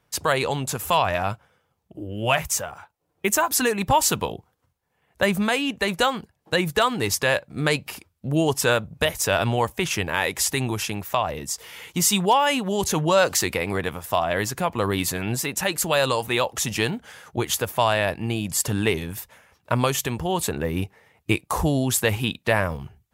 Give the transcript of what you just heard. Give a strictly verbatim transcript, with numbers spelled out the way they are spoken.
spray onto fire wetter. It's absolutely possible. They've made, they've done, they've done this to make water better and more efficient at extinguishing fires. You see, why water works at getting rid of a fire is a couple of reasons. It takes away a lot of the oxygen which the fire needs to live, and most importantly, it cools the heat down.